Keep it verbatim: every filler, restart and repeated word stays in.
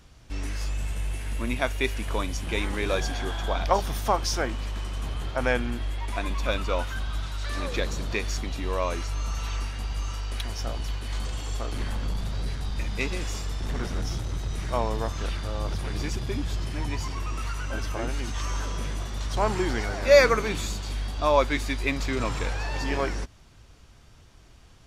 When you have fifty coins, the game realises you're a twat. Oh, for fuck's sake! And then... And then turns off and ejects a disc into your eyes. That sounds funny. It is. What is this? Oh, a rocket. Oh, that's weird. Is this a boost? Maybe this is a boost. That's fine. So I'm losing again. Yeah, I got a boost. Oh, I boosted into an object. That's you cool. like...